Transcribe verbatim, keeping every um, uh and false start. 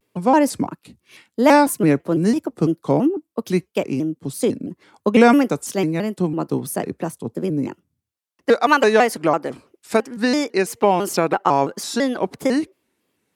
Var är smak? Läs mer på niko punkt com och klicka in på syn. Och glöm inte att slänga din tomma dosa i plaståtervinningen. Du, Amanda, jag är så glad för att vi är sponsrade av Synoptik.